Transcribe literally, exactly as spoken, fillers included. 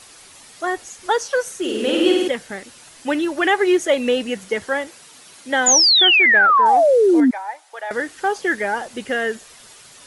Let's let's just see. Maybe it's different. When you whenever you say maybe it's different, no, trust your gut, girl or guy, whatever. Trust your gut because